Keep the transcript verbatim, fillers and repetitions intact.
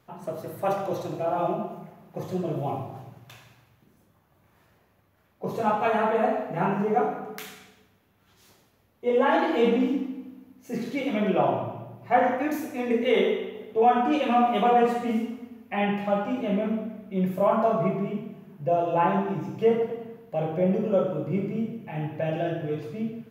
सबसे first question बता रहा हूं, क्वेश्चन नंबर वन। क्वेश्चन आपका यहां पे है, ध्यान दीजिएगा। ए line A B sixty M M long has its and A twenty M M above H P and thirty M M in front of V P. The line is kept perpendicular to V P and parallel to H P.